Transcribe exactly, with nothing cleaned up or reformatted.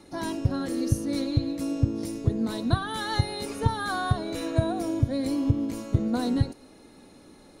And can't you see, with my mind's eye roving in my next